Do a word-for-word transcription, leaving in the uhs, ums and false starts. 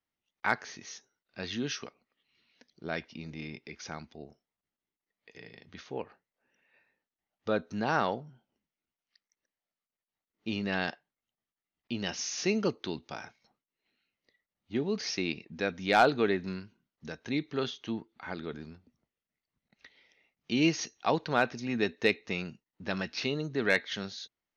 axis as usual, like in the example uh, before. But now, in a in a single toolpath, you will see that the algorithm, the three plus two algorithm, is automatically detecting the machining directions